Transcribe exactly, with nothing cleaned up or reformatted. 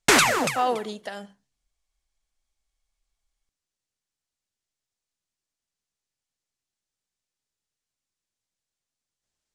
favorita.